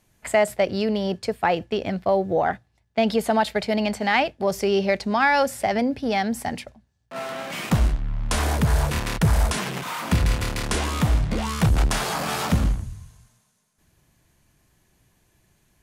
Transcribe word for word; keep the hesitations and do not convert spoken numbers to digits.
access that you need to fight the info war. Thank you so much for tuning in tonight. We'll see you here tomorrow, seven p m Central.